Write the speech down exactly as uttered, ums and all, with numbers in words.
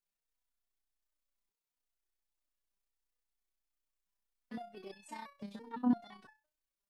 lebih dari satu, cuma aku nonton